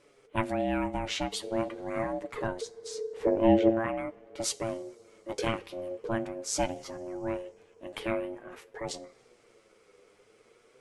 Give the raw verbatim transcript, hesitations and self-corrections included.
Every year their ships went round the coasts, from Asia Minor to Spain, attacking and plundering cities on their way and carrying off prisoners.